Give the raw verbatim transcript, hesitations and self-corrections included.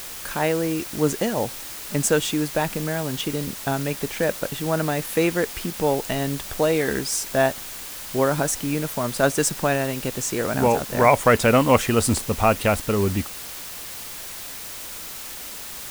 Kylie was ill, and so she was back in Maryland. She didn't uh, make the trip, but she's one of my favorite people and players that wore a Husky uniform. So I was disappointed I didn't get to see her when well, I was out there. Ralph writes, I don't know if she listens to the podcast, but it would be